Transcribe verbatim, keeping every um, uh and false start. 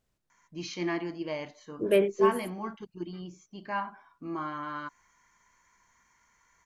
di scenario diverso. Sala è Bellissimo. molto turistica, ma